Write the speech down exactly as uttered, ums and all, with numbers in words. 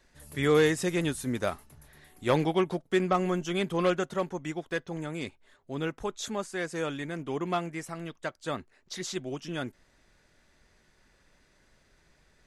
브이오에이 세계뉴스입니다. 영국을 국빈 방문 중인 도널드 트럼프 미국 대통령이 오늘 포츠머스에서 열리는 노르망디 상륙작전 칠십오 주년